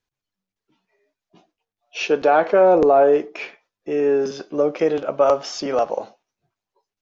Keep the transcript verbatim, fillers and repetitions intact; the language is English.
Shadaka Lake is located above sea level.